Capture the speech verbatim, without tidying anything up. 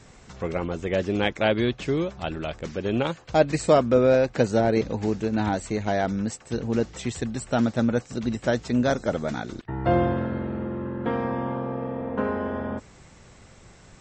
ፕሮግራም አዘጋጅና አቅራቢዎቹ አሉላ ከበደና አዲሱ አበበ ከዛሬ እሁድ ነሐሴ ሃያ አምስት ሁለት ሺህ ስድስት ዓመተ ምህረት ዝግጅታችን ጋር ቀርበናል።